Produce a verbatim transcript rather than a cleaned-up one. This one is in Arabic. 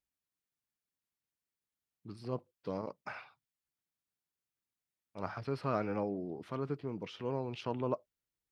بالضبط آه. أنا حاسسها يعني لو فلتت من برشلونة وإن شاء الله لأ.